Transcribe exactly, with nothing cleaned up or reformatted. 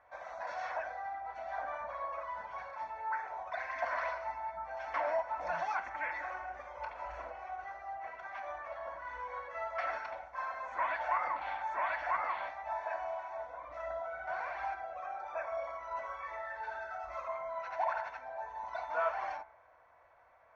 That was